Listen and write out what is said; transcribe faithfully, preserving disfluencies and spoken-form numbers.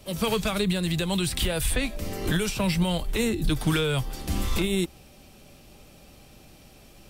On peut reparler bien évidemment de ce qui a fait le changement et de couleur et